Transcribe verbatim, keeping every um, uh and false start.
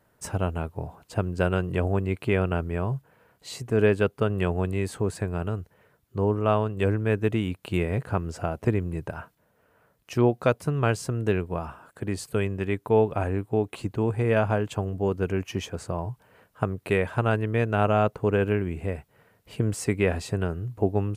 살아나고 잠자는 영혼이 깨어나며 시들해졌던 영혼이 소생하는 놀라운 열매들이 있기에 감사드립니다. 주옥 같은 말씀들과 그리스도인들이 꼭 알고 기도해야 할 정보들을 주셔서 함께 하나님의 나라 도래를 위해 힘쓰게 하시는 복음